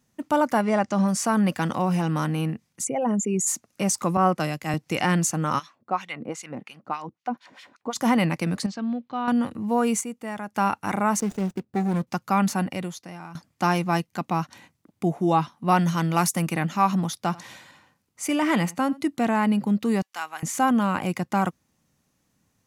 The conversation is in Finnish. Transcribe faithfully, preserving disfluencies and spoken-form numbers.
Nyt palataan vielä tuohon Sannikan ohjelmaan, niin siellähän siis Esko Valtoja käytti N-sanaa kahden esimerkin kautta, koska hänen näkemyksensä mukaan voi siteerata rasistisesti puhunutta kansanedustajaa tai vaikkapa puhua vanhan lastenkirjan hahmosta, sillä hänestä on typerää niin kuin tuijottaa vain sanaa eikä tarkoittaa.